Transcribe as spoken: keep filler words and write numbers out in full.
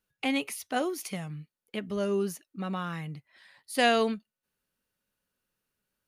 and exposed him. It blows my mind. So